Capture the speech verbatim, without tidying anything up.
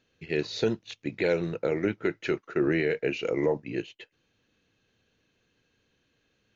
He has since begun a lucrative career as a lobbyist.